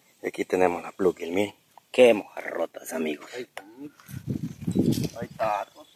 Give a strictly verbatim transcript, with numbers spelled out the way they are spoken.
Aquí tenemos la plugin, miren. Qué mojarrotas, amigos. Ahí está. Ahí está.